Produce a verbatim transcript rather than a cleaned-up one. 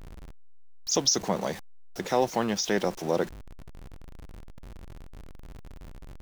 Subsequently, the California State Athletic